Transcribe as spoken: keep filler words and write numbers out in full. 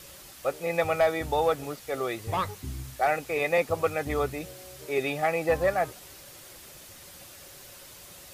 પત્નીને મનાવી બહુ જ મુશ્કેલ હોય છે, કારણ કે એને ખબર નથી હોતી કે રિહાણી જે છે ને